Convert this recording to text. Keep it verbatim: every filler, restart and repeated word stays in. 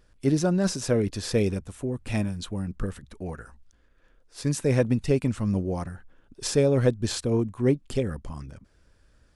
It is unnecessary to say that the four cannons were in perfect order. Since they had been taken from the water, the sailor had bestowed great care upon them.